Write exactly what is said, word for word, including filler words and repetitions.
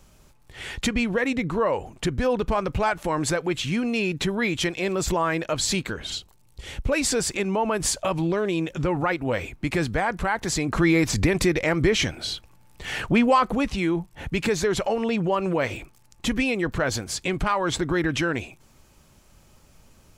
To be ready to grow, to build upon the platforms that which you need to reach an endless line of seekers. Place us in moments of learning the right way, because bad practicing creates dented ambitions. We walk with you because there's only one way. To be in your presence empowers the greater journey.